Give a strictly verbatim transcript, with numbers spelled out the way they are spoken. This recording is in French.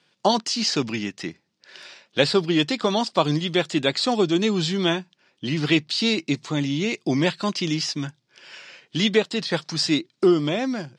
Anti-sobriété. La sobriété commence par une liberté d'action redonnée aux humains, livrés pieds et poings liés au mercantilisme. Liberté de faire pousser eux-mêmes